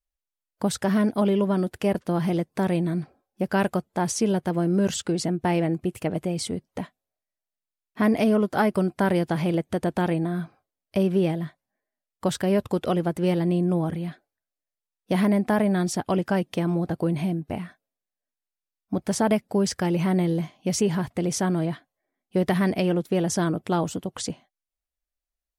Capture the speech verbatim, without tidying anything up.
koska hän oli luvannut kertoa heille tarinan ja karkottaa sillä tavoin myrskyisen päivän pitkäveteisyyttä. Hän ei ollut aikonut tarjota heille tätä tarinaa, ei vielä, koska jotkut olivat vielä niin nuoria, ja hänen tarinansa oli kaikkea muuta kuin hempeä. Mutta sade kuiskaili hänelle ja sihahteli sanoja, joita hän ei ollut vielä saanut lausutuksi.